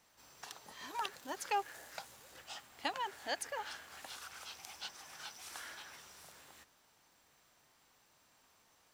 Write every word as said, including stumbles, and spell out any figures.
Come on, let's go. Come on, let's go.